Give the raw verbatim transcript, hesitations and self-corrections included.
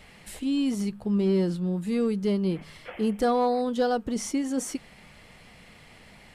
físico mesmo, viu, Idene? Então, onde ela precisa se